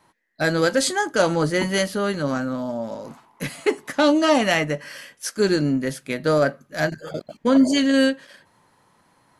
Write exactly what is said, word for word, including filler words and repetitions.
あの、私なんかはもう全然そういうのは、あの、考えないで作るんですけど、ああの、豚汁